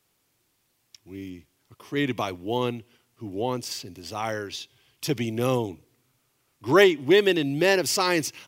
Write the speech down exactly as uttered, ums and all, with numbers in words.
We are created by one who wants and desires to be known. Great women and men of science